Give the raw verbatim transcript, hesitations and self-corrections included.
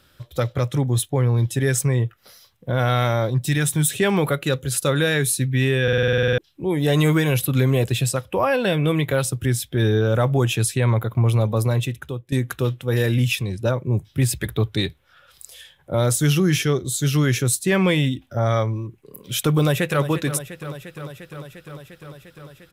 так про трубы вспомнил интересный, э, интересную схему, как я представляю себе... Ну, я не уверен, что для меня это сейчас актуально, но мне кажется, в принципе, рабочая схема, как можно обозначить, кто ты, кто твоя личность, да, ну, в принципе, кто ты. Э, свяжу еще, свяжу еще с темой, э, чтобы начать работать...